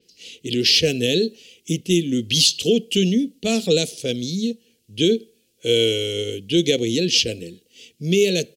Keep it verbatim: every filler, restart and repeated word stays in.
Et le Chanel était le bistrot tenu par la famille de, euh, de Gabriel Chanel. Mais à la